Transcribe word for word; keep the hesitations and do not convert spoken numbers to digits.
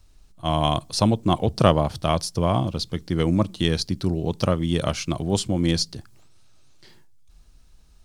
A samotná otrava vtáctva, respektíve úmrtie z titulu otravy je až na ôsmom mieste.